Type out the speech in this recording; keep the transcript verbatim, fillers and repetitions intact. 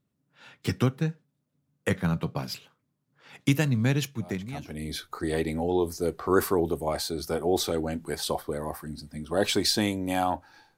Και τότε έκανα το παζλ. Ήταν οι μέρες που η ταινία... companies creating all of the peripheral devices that also went with software offerings and things. We're actually seeing now